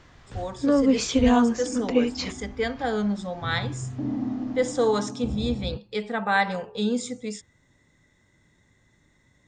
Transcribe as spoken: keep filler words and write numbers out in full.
Esforço se Новый destinam às сериал pessoas de смотреть. setenta anos ou mais, pessoas que vivem e trabalham em instituições